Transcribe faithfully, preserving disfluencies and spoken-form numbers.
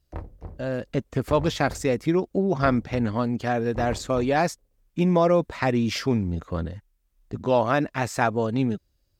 اتفاق شخصیتی رو او هم پنهان کرده در سایه است، این ما رو پریشون میکنه، گاهن عصبانی میکنه.